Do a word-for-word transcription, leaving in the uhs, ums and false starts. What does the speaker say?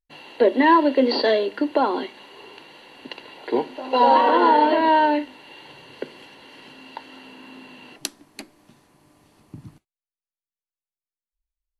But now we're going to say goodbye. Go on. Bye. Bye.